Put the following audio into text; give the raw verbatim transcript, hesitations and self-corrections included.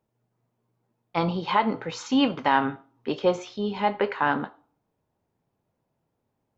and he hadn't perceived them because he had become